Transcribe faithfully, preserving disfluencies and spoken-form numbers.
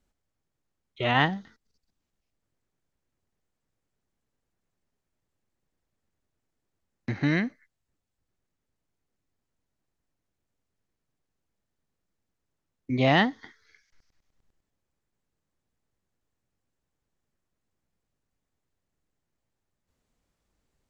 ¿Ya? Ujú. ¿Ya?